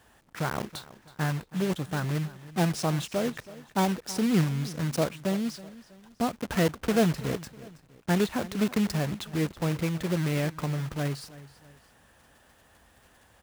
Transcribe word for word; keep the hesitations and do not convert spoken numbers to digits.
drought, and water famine, and sunstroke, and simoons and such things, but the peg prevented it, and it had to be content with pointing to the mere commonplace.